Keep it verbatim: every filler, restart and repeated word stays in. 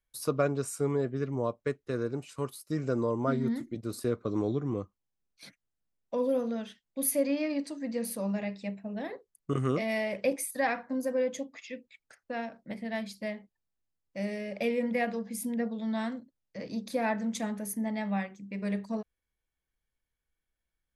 Shorts'a bence sığmayabilir, muhabbet de edelim. Shorts değil de Hı normal hı. YouTube videosu yapalım, olur mu? Olur olur. Bu seriyi YouTube videosu olarak yapalım. Hı hı. Ee, ekstra aklımıza böyle çok küçük kısa mesela işte e, evimde ya da ofisimde bulunan e, ilk yardım çantasında ne var gibi böyle kolay